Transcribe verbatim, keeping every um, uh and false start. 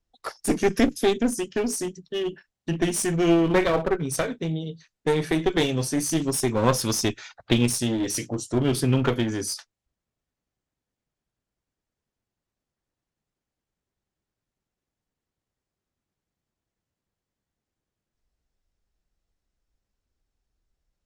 coisa que eu tenho feito assim que eu sinto que, que tem sido legal pra mim, sabe? Tem me, tem me feito bem. Não sei se você gosta, se você tem esse, esse costume ou se nunca fez isso.